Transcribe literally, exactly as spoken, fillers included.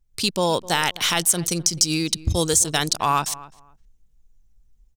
people that had something to do to pull this event off.